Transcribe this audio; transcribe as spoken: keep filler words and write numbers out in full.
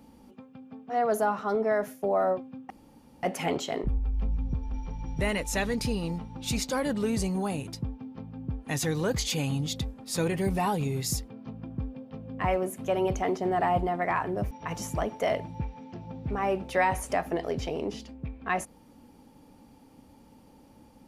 There was a hunger for attention. Then at seventeen, she started losing weight. As her looks changed, so did her values. I was getting attention that I had never gotten before. I just liked it. My dress definitely changed. I